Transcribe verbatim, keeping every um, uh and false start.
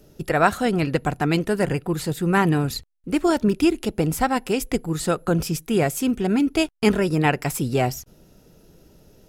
y trabajo en el Departamento de Recursos Humanos. Debo admitir que pensaba que este curso consistía simplemente en rellenar casillas.